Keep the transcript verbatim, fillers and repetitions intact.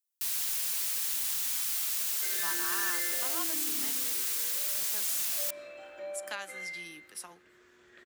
Balada, balada assim, né? Essas casas de pessoal